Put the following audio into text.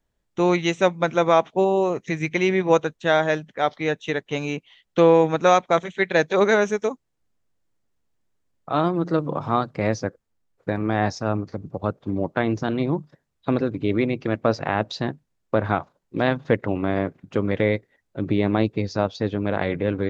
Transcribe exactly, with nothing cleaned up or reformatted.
तो ये सब मतलब आपको फिजिकली भी बहुत अच्छा, हेल्थ आपकी अच्छी रखेंगी। तो मतलब आप काफी फिट रहते होगे वैसे तो। हाँ मतलब हाँ कह सकते हैं, मैं ऐसा मतलब बहुत मोटा इंसान नहीं हूँ। हाँ मतलब ये भी नहीं कि मेरे पास एब्स हैं, पर हाँ मैं फिट हूँ। मैं जो मेरे बी एम आई के हिसाब से जो मेरा आइडियल